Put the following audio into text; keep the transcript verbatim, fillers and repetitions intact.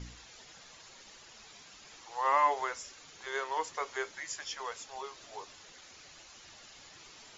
ваувс девяносто две тысячи восьмой год.